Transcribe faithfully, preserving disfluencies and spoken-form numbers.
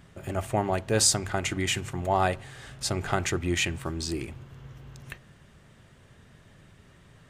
in a form like this, some contribution from y, some contribution from z.